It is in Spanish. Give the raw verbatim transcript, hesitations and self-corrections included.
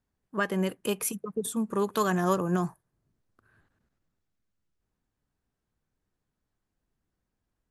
va a tener éxito, que es un producto ganador o no.